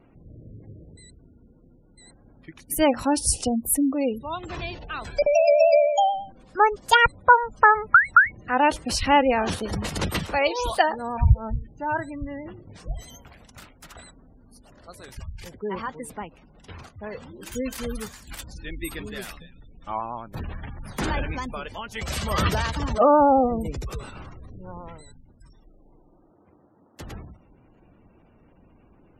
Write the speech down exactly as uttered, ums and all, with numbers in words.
제가 훨씬 쓴거예요. 문자 뽕뽕. 알아서 잘 해야지. 맛있어. 잘하겠네. I have this bike. Stim beacon down. Oh, no. Launching smart. Oh.